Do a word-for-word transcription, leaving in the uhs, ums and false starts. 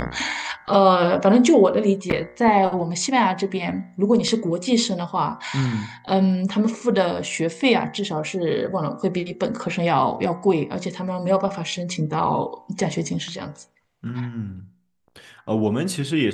呃，反正就我的理解，在我们西班牙这边，如果你是国际生的话，嗯，嗯，他们付的学费啊，至少是忘了会比本科生要要贵，而且他们没有办法申请到奖学金，是这样子。嗯，呃，我们其实也。